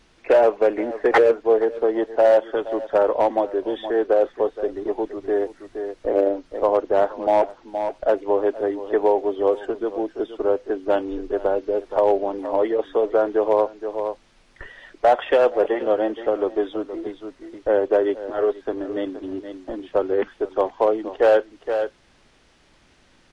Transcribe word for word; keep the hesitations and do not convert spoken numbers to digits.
که اولین سری از واحدهای طرح زودتر آماده بشه در فاصله حدود چهارده ماه از واحدهایی که واگذار شده بود به صورت زمین به بعد از تعاونی ها یا سازنده ها. بخش اول اینا رو انشالله به زودی در یک مراسم ملی انشالله افتتاح خواهیم کرد.